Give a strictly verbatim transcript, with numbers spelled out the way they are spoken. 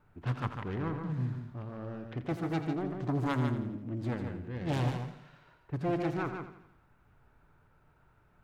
안타깝고요. 음. 어, 그때 소개팅은 부동산 문제였는데 네. 대통령께서